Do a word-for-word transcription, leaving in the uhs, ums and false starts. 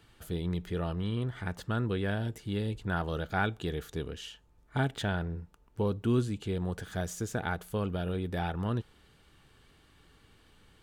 ایمیپیرامین حتما باید یک نوار قلب گرفته باشه. هرچند با دوزی که متخصص اطفال برای درمان